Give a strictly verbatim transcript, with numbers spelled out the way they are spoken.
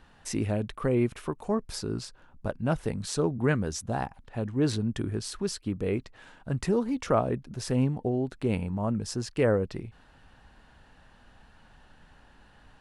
He had craved for corpses, but nothing so grim as that had risen to his whiskey bait until he tried the same old game on Missus Garrity.